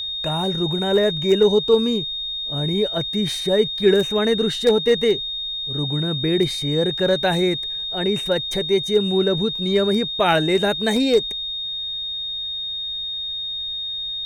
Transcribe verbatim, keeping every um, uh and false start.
काल रुग्णालयात गेलो होतो मी आणि अतिशय किळसवाणे दृश्य होते ते. रुग्ण बेड शेअर करत आहेत आणि स्वच्छतेचे मूलभूत नियमही पाळले जात नाहीयेत.